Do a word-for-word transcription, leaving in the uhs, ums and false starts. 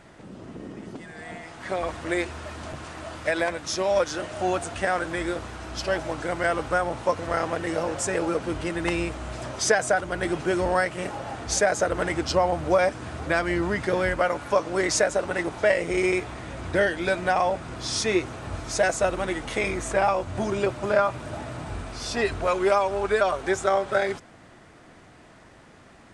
Conflict, Atlanta, Georgia, Fulton County, nigga. Straight from Montgomery, Alabama. Fucking around my nigga hotel. We up here getting it in. Shouts out to my nigga Bigger Rankin. Shouts out to my nigga Drama Boy. Now I mean Rico, everybody don't fucking with. Shouts out to my nigga Fathead, Dirt Little Now. Shit. Shouts out to my nigga King South, Booty Lil Flair. Shit, boy, we all over there. This all thing.